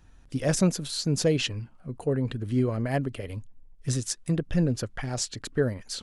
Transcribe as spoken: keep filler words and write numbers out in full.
The essence of sensation, according to the view I'm advocating, is its independence of past experience.